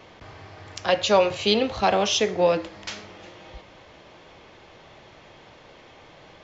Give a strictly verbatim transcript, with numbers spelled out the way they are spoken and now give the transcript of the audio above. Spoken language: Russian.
о чем фильм хороший год